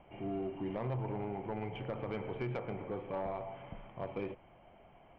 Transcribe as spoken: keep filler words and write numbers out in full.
Cu, cu Irlanda vom, vom încerca să avem posesia, pentru că asta, asta este